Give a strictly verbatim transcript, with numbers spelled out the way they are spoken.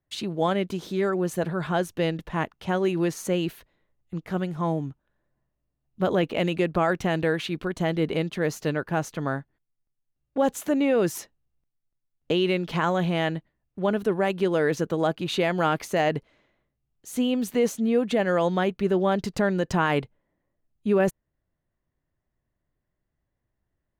she wanted to hear was that her husband, Pat Kelly, was safe and coming home. But like any good bartender, she pretended interest in her customer. "What's the news?" Aidan Callahan, one of the regulars at the Lucky Shamrock, said, "Seems this new general might be the one to turn the tide. U S